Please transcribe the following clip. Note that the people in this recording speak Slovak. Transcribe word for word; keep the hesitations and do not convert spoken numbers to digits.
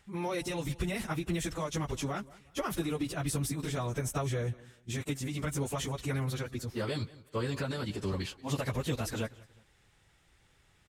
moje telo vypne a vypne všetko, čo ma počúva. Čo mám vtedy robiť, aby som si udržal ten stav, že, že keď vidím pred sebou fľašu vodky, ja nemám zažrať pizzu? Ja viem, to jedenkrát nevadí, keď to urobíš. Možno taká protiotázka, že ak